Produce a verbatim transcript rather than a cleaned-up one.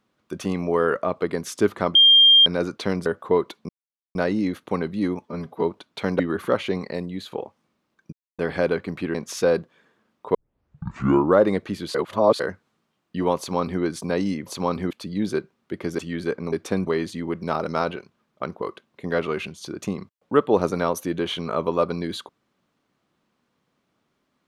The team were up against stiff competition, and as it turns, their quote naive point of view unquote turned out to be refreshing and useful. Their head of computer science said, quote, "If you are writing a piece of software, you want someone who is naive, someone who to use it because they use it in ten ways you would not imagine." Unquote. Congratulations to the team. Ripple has announced the addition of eleven new schools.